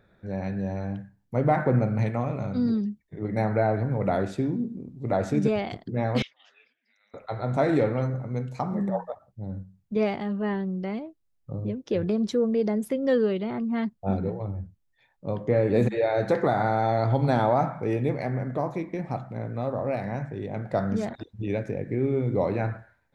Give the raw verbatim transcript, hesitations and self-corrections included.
Nhà nhà mấy bác bên mình hay nói là Ừ. Việt Nam ra giống như đại sứ, đại sứ tình Dạ. Việt Nam á. anh anh thấy giờ nó anh nên thấm cái câu Ừ. đó. À, Dạ vâng đấy. Giống kiểu ok. đem chuông đi đánh xứ người đấy anh ha. À, đúng rồi. Ok, vậy thì à, chắc là hôm nào á thì nếu em em có cái kế hoạch à, nó rõ ràng á thì em cần Dạ. gì đó thì cứ gọi cho anh.